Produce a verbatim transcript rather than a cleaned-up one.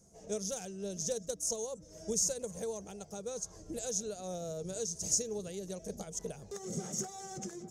يرجع لجاده الصواب ويستأنف الحوار مع النقابات من اجل من اجل تحسين الوضعيه ديال القطاع بشكل عام.